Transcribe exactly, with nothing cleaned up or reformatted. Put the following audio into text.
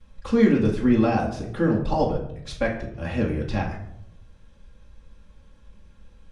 Clear to the three lads that Colonel Talbot expected a heavy attack.